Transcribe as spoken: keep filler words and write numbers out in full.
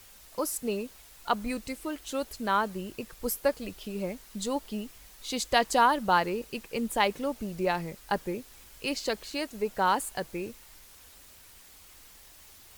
ਉਸ ਨੇ 'a beautiful truth' ਨਾਂ ਦੀ ਇੱਕ ਪੁਸਤਕ ਲਿਖੀ ਹੈ ਜੋ ਕੀ ਸ਼ਿਸ਼ਟਾਚਾਰ ਬਾਰੇ ਇੱਕ ਐੱਨਸਾਈਕਲੋਪੀਡੀਆ ਹੈ ਅਤੇ ਇਹ ਸ਼ਖਸੀਅਤ ਵਿਕਾਸ ਅਤੇ